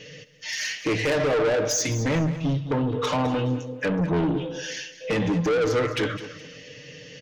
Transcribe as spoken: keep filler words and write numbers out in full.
He had already seen many people coming and go, and the desert